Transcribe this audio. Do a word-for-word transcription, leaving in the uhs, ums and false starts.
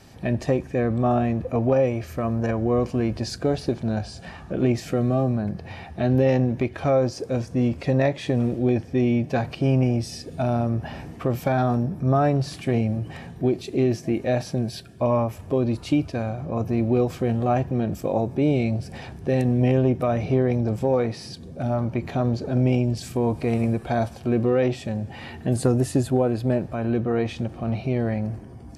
and take their mind away from their worldly discursiveness, at least for a moment. And then, because of the connection with the Dakini's um, profound mind stream, which is the essence of bodhicitta, or the will for enlightenment for all beings, then merely by hearing the voice um, becomes a means for gaining the path to liberation. And so this is what is meant by liberation upon hearing.